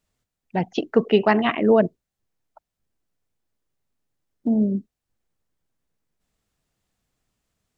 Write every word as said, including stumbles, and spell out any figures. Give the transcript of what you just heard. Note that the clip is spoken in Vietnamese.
là chị cực kỳ quan ngại luôn. Ừ.